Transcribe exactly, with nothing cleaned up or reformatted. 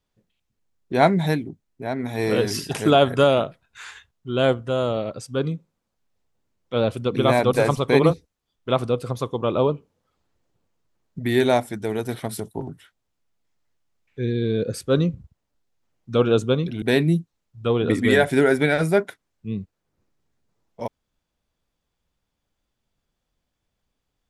يا عم حلو، يا عم حلو ماشي. حلو اللاعب حلو حلو. ده اللاعب ده اسباني. آه، في الد... بيلعب في اللاعب الدوريات ده الخمسه الكبرى. اسباني. بيلعب في الدوريات الخمسه الكبرى الاول. بيلعب في الدوريات الخمسة الكبرى. آه، اسباني. الدوري الاسباني. الباني. الدوري بي- بيلعب الاسباني. في الدوري الاسباني قصدك؟ مم.